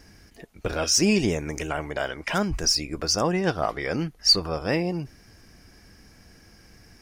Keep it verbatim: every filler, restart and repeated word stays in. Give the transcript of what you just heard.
Brasilien gelang mit einem Kantersieg über Saudi-Arabien souverän.